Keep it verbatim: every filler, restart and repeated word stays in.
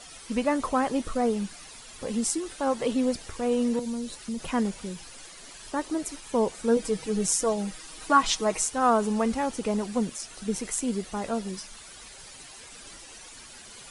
He began quietly praying, but he soon felt that he was praying almost mechanically. Fragments of thought floated through his soul, flashed like stars, and went out again at once to be succeeded by others.